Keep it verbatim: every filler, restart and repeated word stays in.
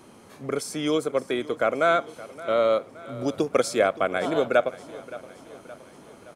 bersiul seperti itu karena uh, butuh persiapan. Nah, ini beberapa